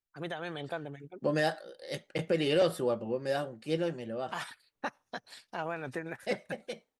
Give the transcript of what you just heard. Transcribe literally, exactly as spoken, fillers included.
A mí también me encanta, me encanta. Vos me da, es, es peligroso igual, porque vos me das un kilo y me lo bajas. Ah, bueno, tiene-